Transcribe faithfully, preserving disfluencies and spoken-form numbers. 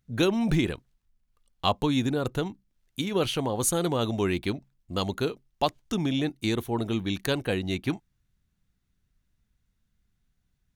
ഗംഭീരം! അപ്പൊ ഇതിനർത്ഥം ഈ വർഷം അവസാനമാകുമ്പോഴേക്കും നമുക്ക് പത്ത് മില്യൺ ഇയർഫോണുകൾ വിൽക്കാൻ കഴിഞ്ഞേക്കും!